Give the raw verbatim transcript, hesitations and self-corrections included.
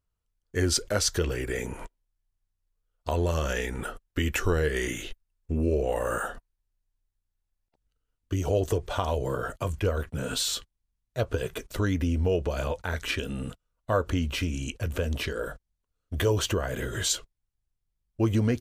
is escalating. Align, betray, war. Behold the power of darkness. Epic three D mobile action, R P G adventure. Ghost Riders. Will you make